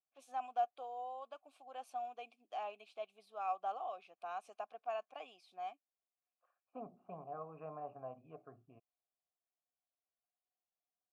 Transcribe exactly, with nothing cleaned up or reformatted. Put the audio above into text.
precisar mudar toda a configuração da identi da identidade visual da loja, tá. Você tá preparado para isso, né? Sim, sim, eu já imaginaria, porque